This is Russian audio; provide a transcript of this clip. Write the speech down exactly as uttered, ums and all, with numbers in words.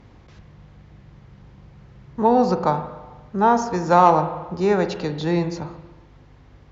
музыка нас связала девочки в джинсах